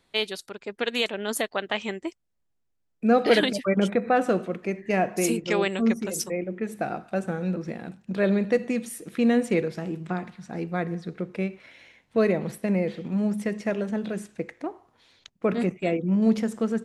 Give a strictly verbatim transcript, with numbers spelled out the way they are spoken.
ellos porque perdieron no sé a cuánta gente, No, pero pero qué yo, bueno que pasó porque ya te sí, qué hizo bueno que consciente pasó. de lo que estaba pasando. O sea, realmente tips financieros hay varios, hay varios. Yo creo que podríamos tener muchas charlas al respecto porque sí Ujú. hay muchas cosas